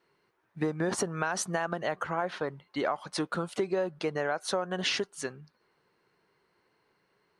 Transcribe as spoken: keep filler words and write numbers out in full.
Wir müssen Maßnahmen ergreifen, die auch zukünftige Generationen schützen.